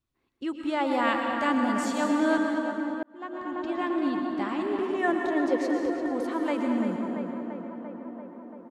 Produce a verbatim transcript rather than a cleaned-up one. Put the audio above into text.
इउ पि आइआ दान मोनसेयावनो लाख कौटि रांनि दाइन बिलियन ट्रेन्जेक्सनफोरखौ सामलायदोंमोन।